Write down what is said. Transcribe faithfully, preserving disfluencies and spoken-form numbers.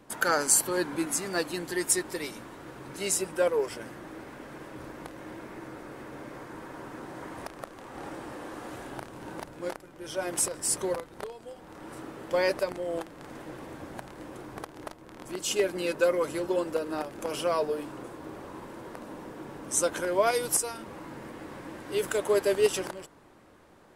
Стоит бензин один тридцать три, дизель дороже. Мы приближаемся скоро к дому, поэтому вечерние дороги Лондона, пожалуй, закрываются, и в какой-то вечер нужно